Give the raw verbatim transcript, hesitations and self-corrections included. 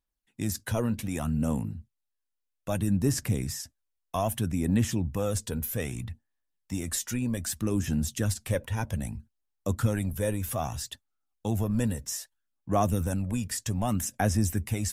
is currently unknown. But in this case, after the initial burst and fade, the extreme explosions just kept happening, occurring very fast, over minutes, rather than weeks to months, as is the case